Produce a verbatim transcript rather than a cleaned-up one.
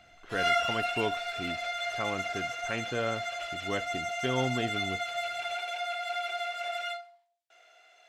created comic books, he's a talented painter, he's worked in film, even with